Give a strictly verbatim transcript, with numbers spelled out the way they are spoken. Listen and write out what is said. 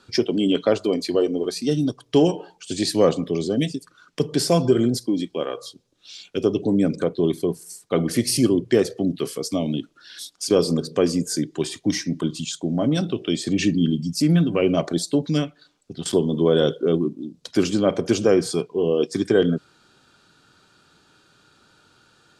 учетом мнения каждого антивоенного россиянина, кто, что здесь важно тоже заметить, подписал Берлинскую декларацию. Это документ, который как бы фиксирует пять пунктов основных, связанных с позицией по текущему политическому моменту, то есть режим нелегитимен, война преступна, это, условно говоря, подтверждена, подтверждается э, территориальная